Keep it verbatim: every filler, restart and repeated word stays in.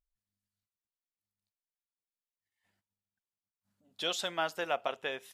Yo soy más de la parte de